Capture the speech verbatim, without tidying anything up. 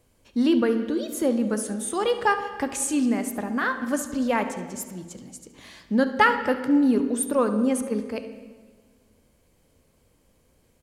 Либо интуиция, либо сенсорика как сильная сторона восприятия действительности. Но так как мир устроен несколько